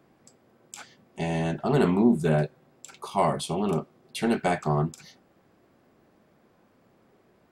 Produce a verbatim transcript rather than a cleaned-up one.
And I'm going to move that car, so I'm going to turn it back on.